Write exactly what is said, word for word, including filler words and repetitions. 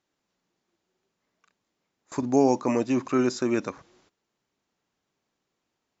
футбол локомотив крылья советов